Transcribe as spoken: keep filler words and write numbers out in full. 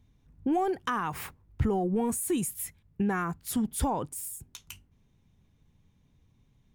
One half plus one sixth na two thirds.